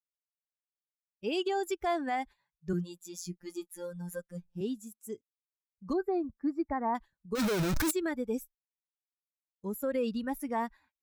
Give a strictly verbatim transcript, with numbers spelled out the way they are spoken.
営業時間は土日祝日を除く平日、ごぜんくじからごごろくじまでです。恐れ入りますが、